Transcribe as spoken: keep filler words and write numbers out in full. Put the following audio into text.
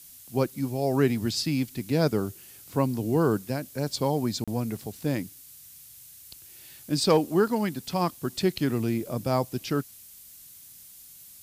what you've already received together from the Word. That, that's always a wonderful thing. And so we're going to talk particularly about the church